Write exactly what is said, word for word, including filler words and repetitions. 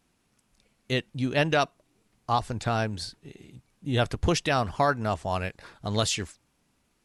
it you end up oftentimes you have to push down hard enough on it unless you're